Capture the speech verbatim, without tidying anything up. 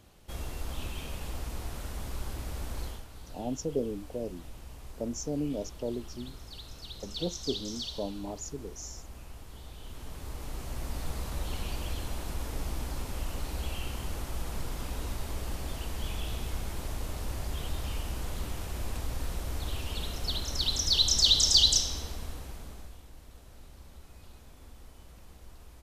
Answered an inquiry concerning astrology addressed to him from Marcellus.